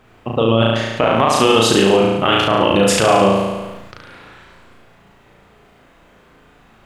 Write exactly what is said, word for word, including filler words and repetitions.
dabei. Was würdest du dir holen? Ein Klamotten jetzt gerade.